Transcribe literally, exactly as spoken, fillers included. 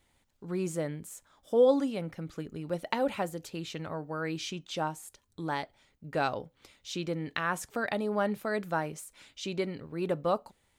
reasons, wholly and completely, without hesitation or worry. She just let go. She didn't ask for anyone for advice. She didn't read a book